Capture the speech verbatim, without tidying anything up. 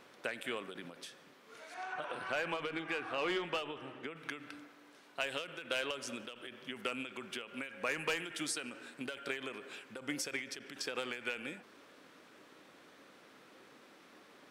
Thank you all very much. Hi, Ma Benilka. How are you, Babu? Good, good. I heard the dialogues in the dub. It, you've done a good job. I bayam bayam ga chusanu in the trailer. Dubbing sarigi cheppichara leda ani.